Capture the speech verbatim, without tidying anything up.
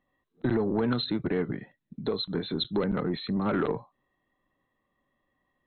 Lo bueno si breve, dos veces bueno y si malo.